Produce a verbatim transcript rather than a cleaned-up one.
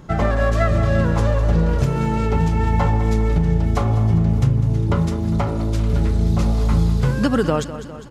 Dobrodošli